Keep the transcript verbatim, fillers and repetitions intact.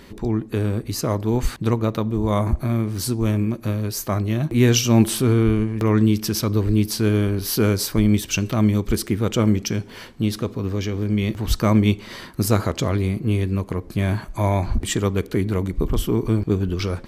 Pól i sadów. Droga ta była w złym stanie. Jeżdżąc rolnicy, sadownicy ze swoimi sprzętami, opryskiwaczami czy niskopodwoziowymi wózkami zahaczali niejednokrotnie o środek tej drogi. Po prostu były duże